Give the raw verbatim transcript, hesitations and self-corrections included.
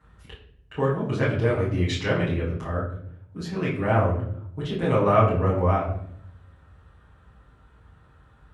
Toward what was evidently the extremity of the park was hilly ground which had been allowed to run wild.